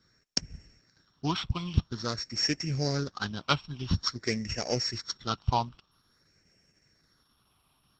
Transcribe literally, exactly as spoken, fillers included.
Ursprünglich besaß die City Hall eine öffentlich zugängliche Aussichtsplattform